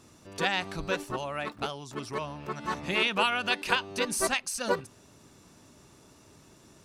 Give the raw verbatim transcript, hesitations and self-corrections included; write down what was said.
Deck before eight bells was rung, he borrowed the captain's sextant.